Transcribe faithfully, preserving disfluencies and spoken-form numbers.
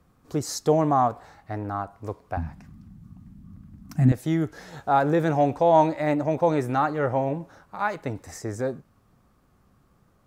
Please storm out and not look back. And if you uh, live in Hong Kong and Hong Kong is not your home, I think this is a